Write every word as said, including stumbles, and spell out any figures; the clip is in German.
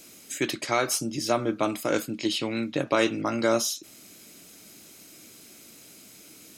Führte Carlsen die Sammelbandveröffentlichung der beiden Mangas